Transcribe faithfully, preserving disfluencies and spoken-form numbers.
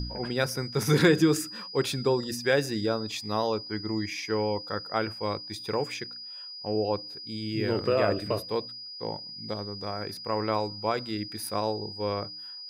У меня с Intel зародились очень долгие связи, я начинал эту игру еще как альфа-тестировщик, вот, и ну, да, я альфа. один из тот, кто, да-да-да, исправлял баги и писал в